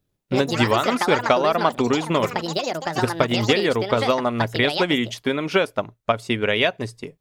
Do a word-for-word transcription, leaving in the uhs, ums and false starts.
Над диваном сверкала арматура из ножен. Господин Веллер указал нам на кресло величественным жестом. По всей вероятности,